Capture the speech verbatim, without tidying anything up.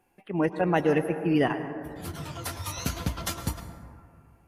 que muestran mayor efectividad.